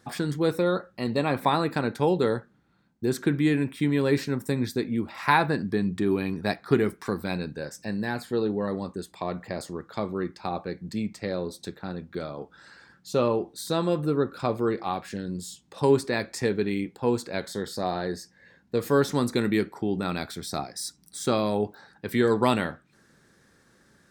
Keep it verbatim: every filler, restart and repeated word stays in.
options with her. And then I finally kind of told her, this could be an accumulation of things that you haven't been doing that could have prevented this. And that's really where I want this podcast recovery topic details to kind of go. So some of the recovery options, post-activity, post-exercise, the first one's going to be a cool down exercise. So if you're a runner,